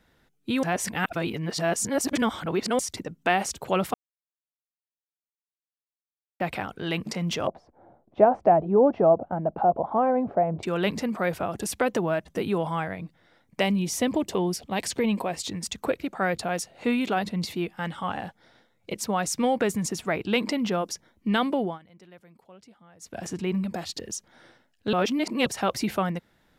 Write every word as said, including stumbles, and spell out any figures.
You are activating the service of not to the best qualified. Check out LinkedIn Jobs. Just add your job and the purple hiring frame to your LinkedIn profile to spread the word that you're hiring. Then use simple tools like screening questions to quickly prioritize who you'd like to interview and hire. It's why small businesses rate LinkedIn Jobs number one in delivering quality hires versus leading competitors. LinkedIn Jobs helps you find the